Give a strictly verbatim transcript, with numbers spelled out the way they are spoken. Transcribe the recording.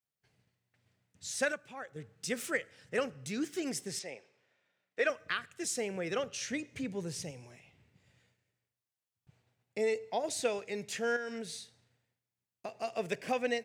Set apart. They're different. They don't do things the same. They don't act the same way. They don't treat people the same way. And it also, in terms of the covenant